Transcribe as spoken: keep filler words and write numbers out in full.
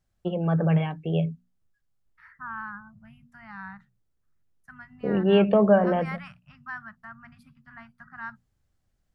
की हिम्मत बढ़ जाती है। हाँ वही तो यार, समझ नहीं तो आ रहा। ये तो अब गलत यार है। एक बार बता, मनीषा की तो लाइफ तो खराब